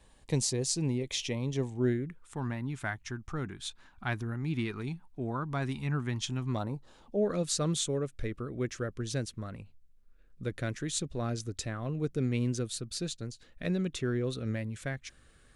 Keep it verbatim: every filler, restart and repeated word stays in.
consists in the exchange of rude for manufactured produce, either immediately or by the intervention of money or of some sort of paper which represents money. The country supplies the town with the means of subsistence and the materials of manufacture.